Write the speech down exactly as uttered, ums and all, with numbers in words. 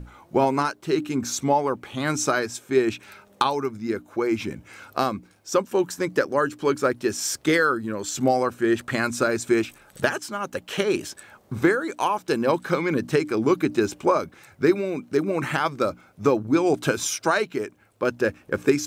while not taking smaller pan-sized fish out of the equation. Um, some folks think that large plugs like this scare, you know, smaller fish, pan-sized fish. That's not the case. Very often they'll come in and take a look at this plug. They won't, they won't have the, the will to strike it, but uh, if they